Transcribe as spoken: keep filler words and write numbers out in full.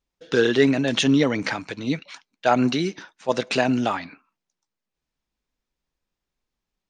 Building and Engineering Company, Dundee, for the Glen Line.